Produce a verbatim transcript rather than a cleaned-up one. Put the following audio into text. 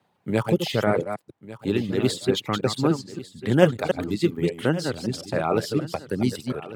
مےٚ کھوٚت شرارت ییٚلہ نٔوس ریسٹورانٹس منٛز ڈنر کرنہٕ وز ویٹرن سٲنس عیالس سۭتۍ بدتمیزی کٔر۔